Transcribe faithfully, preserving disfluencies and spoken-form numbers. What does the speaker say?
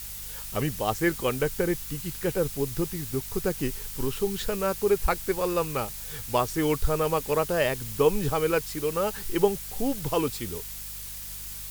আমি বাসের কন্ডাক্টরের টিকিট কাটার পদ্ধতির দক্ষতাকে প্রশংসা না করে থাকতে পারলাম না। বাসে ওঠানামা করাটা একদম ঝামেলার ছিল না এবং খুব ভালো ছিল।